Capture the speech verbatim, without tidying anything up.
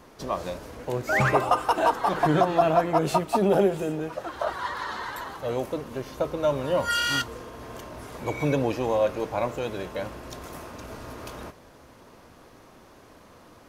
하지 마세요. 어, 진짜 그런 말 하기가 쉽진 않을 텐데. 자, 이거 끝, 이제 식사 끝나면요. 응. 높은 데 모시고 가가지고 바람 쐬어드릴게요.